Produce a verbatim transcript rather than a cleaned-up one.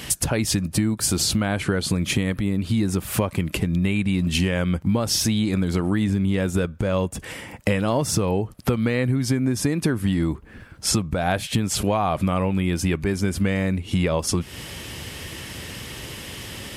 Tyson Dukes, a Smash Wrestling champion. He is a fucking Canadian gem. Must see, and there's a reason he has that belt. And also, the man who's in this interview, Sebastian Suave. Not only is he a businessman, he also...